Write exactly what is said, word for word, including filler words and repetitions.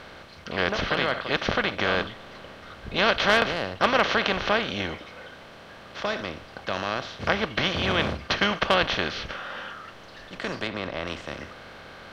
Yeah, it's no, pretty. It's pretty good. You know what, Trev? Yeah. I'm gonna freaking fight you. Fight me, dumbass. I could beat you in two punches. You couldn't beat me in anything.